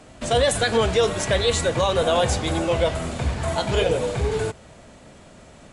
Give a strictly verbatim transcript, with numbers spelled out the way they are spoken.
Соответственно, так можно делать бесконечно. Главное, давать себе немного отпрыгнуть.